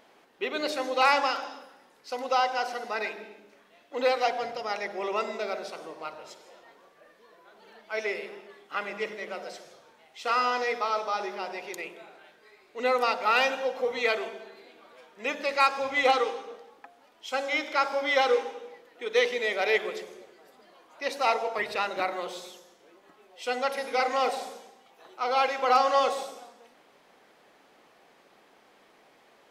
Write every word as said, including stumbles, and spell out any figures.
विभिन्न समुदायमा समुदायका छन् भने उनीहरूलाई पनि तपाईहरुले गोलबन्द गर्न सक्नु पर्दछ। अहिले हामी देख्ने गर्दछौं सानै बालबालिकादेखि नै उनीहरुमा गायनको खुबीहरू, नृत्यका खुबीहरू, संगीतका खुबीहरू त्यो देखिने गरेको छ। त्यस्ताहरूको पहिचान गर्नुहोस्, संगठित गर्नुहोस्, अगाडि बढाउनुहोस्।